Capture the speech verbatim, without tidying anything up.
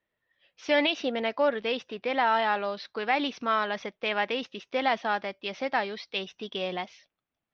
See on esimene kord Eesti teleajaloos, kui välismaalased teevad Eestis telesaadet ja seda just eesti keeles.